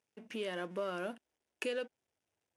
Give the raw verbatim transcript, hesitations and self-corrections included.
pyera aboro kelo